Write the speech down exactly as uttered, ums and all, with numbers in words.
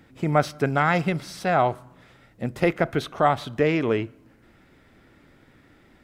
He must deny himself and take up his cross daily